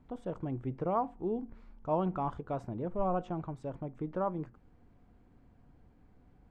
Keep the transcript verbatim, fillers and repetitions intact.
Հետո սեղմում ենք վիդրավ ու կարող ենք կանխիկացնել։ Երբ որ առաջի անգամ սեղմում ենք վիդրավ, ինքը